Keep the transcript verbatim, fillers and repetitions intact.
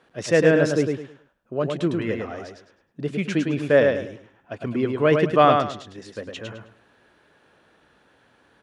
I said earnestly, I want you to realize that if you treat me fairly, I can be of great advantage to this venture.